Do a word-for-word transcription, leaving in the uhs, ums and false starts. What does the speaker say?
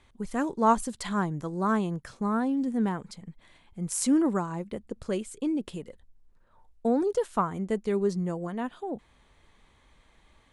Without loss of time, the lion climbed the mountain and soon arrived at the place indicated, only to find that there was no one at home.